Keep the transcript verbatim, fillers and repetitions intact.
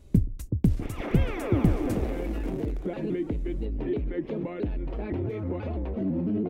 Make